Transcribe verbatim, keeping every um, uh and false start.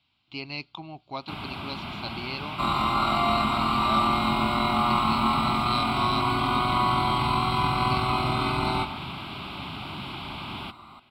tiene como cuatro películas que salieron.